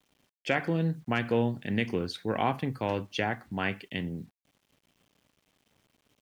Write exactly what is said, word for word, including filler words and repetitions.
Jacqueline, Michael, and Nicholas were often called Jack, Mike, and